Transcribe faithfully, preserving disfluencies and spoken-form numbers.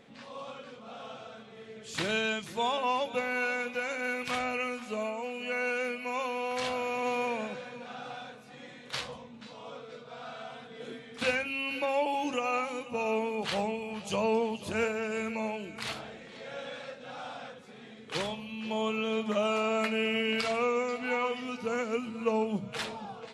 شفا بده مرزای ما دل مورد با حاجات ما ام البنین ام یبد الله